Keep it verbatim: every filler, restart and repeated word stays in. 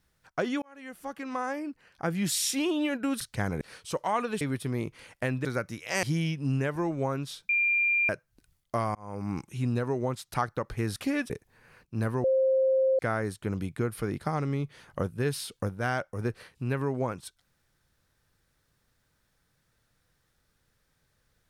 Are you out of your fucking mind? Have you seen your dude's candidate? So all of this favorite to me, and there's at the end, he never once, at, um, he never once talked up his kids. Never, guy is gonna be good for the economy, or this, or that, or this. Never once.